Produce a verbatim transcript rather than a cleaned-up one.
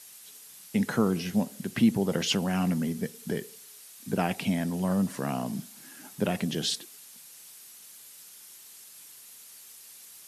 encourage the people that are surrounding me that, that that I can learn from, that I can just